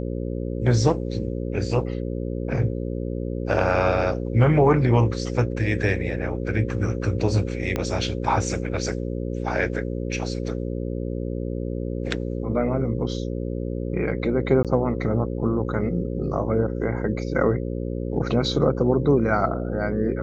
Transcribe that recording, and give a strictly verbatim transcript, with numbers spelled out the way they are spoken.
بالظبط، بالظبط. آه المهم قول لي برضه استفدت ايه تاني يعني، او ابتديت تنتظم في ايه بس عشان تحسن من نفسك في حياتك شخصيتك. والله يا معلم بص، هي كده كده طبعا كلامك كله كان أغير فيها حاجات كتير أوي، وفي نفس الوقت برضه لا- يعني